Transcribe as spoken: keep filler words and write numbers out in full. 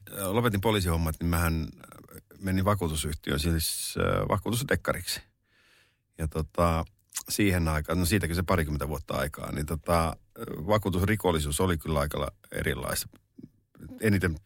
lopetin poliisihommat, niin mähän menin vakuutusyhtiöön, siis vakuutusdekkariksi. Ja tota, siihen aikaan, no siitäkin se parikymmentä vuotta aikaa, niin tota, vakuutusrikollisuus oli kyllä aika erilaista. Eniten